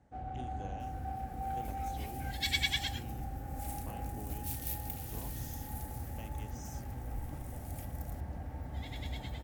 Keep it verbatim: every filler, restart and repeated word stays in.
Iddo ddyletswydd i mae hwyl dros megis.